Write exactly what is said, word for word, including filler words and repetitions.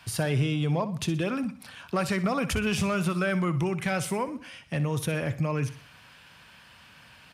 Say here your mob to Deadly. I'd like to acknowledge traditional owners of the land we broadcast from and also acknowledge